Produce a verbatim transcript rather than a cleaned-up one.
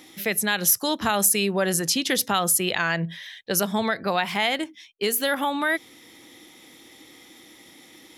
If it's not a school policy, what is a teacher's policy on? Does the homework go ahead? Is there homework?